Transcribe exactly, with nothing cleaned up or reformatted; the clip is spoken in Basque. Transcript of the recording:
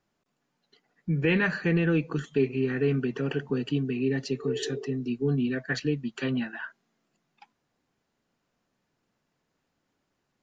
Dena genero ikuspegiaren betaurrekoekin begiratzeko esaten digun irakasle bikaina da.